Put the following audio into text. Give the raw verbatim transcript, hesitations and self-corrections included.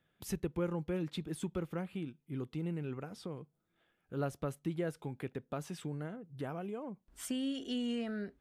se te puede romper el chip. Es súper frágil y lo tienen en el brazo. Las pastillas con que te pases una, ya valió. Sí, y